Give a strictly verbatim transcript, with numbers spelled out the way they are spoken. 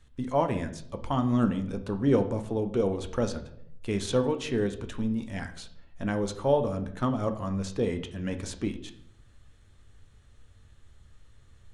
The audience, upon learning that the real Buffalo Bill was present, gave several cheers between the acts, and I was called on to come out on the stage and make a speech.